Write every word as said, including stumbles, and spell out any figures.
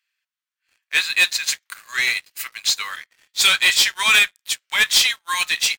It's, it's, it's a great flipping story. So it, she wrote it, when she wrote it, she